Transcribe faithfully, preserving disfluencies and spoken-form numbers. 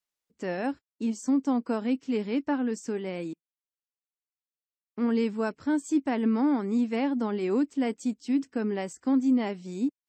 heures, ils sont encore éclairés par le soleil. On les voit principalement en hiver dans les hautes latitudes comme la Scandinavie,